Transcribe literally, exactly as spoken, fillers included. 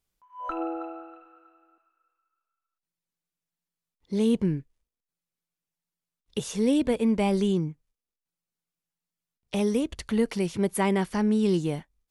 Leben. Ich lebe in Berlin. Er lebt glücklich mit seiner Familie.